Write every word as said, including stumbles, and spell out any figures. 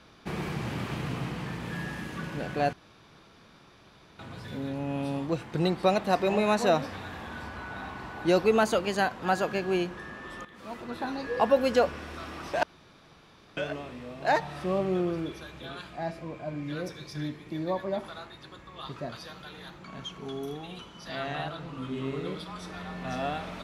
Nggak kelihatan. Hmm, wah bening banget H P-mu Mas ya. Ya kuwi masuk ke masuk ke kuwi. Apa kuwi, Cuk? Eh? Sul S U L Y T apa ya? S U L Y H